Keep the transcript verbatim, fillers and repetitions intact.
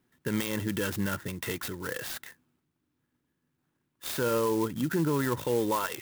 the man who does nothing takes a risk. So you can go your whole life